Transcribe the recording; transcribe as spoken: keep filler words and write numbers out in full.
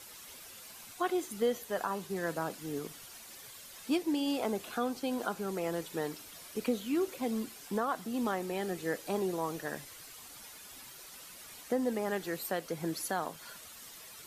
What is this that I hear about you? Give me an accounting of your management, because you cannot be my manager any longer." Then the manager said to himself,